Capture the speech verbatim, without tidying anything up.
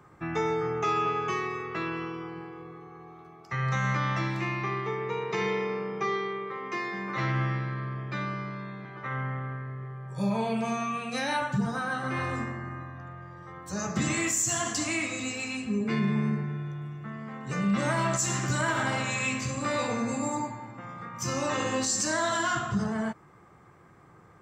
Oh, mengapa tak bisa dirimu yang mencintaiku terus dapat